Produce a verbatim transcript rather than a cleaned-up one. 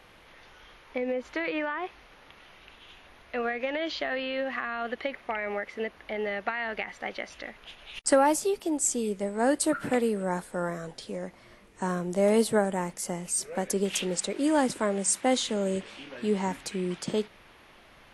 and Mister Eli, and we're going to show you how the pig farm works in the, in the biogas digester. So as you can see, the roads are pretty rough around here. Um, there is road access, but to get to Mister Eli's farm especially, you have to take